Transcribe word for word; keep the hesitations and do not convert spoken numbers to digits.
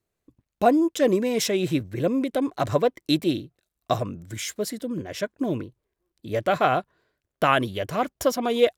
पञ्च निमेषैः विलम्बितम् अभवत् इति अहं विश्वसितुं न शक्नोमि, यतः तानि यथार्थसमये